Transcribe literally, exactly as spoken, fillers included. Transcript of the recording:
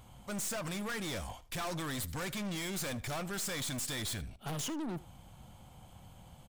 seventy Radio, Calgary's breaking news and conversation station. Uh, so